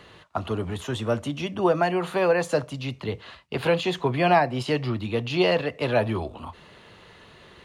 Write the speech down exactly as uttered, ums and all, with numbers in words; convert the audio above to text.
Antonio Preziosi va al T G due, Mario Orfeo resta al T G tre e Francesco Pionati si aggiudica G R e Radio uno.